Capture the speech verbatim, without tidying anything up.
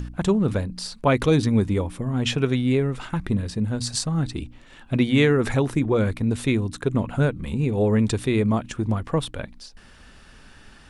At all events, by closing with the offer, I should have a year of happiness in her society, and a year of healthy work in the fields could not hurt me or interfere much with my prospects.